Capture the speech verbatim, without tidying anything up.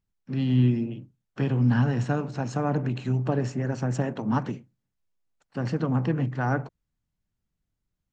Y, pero nada, esa salsa barbecue parecía era salsa de tomate. Salsa de tomate mezclada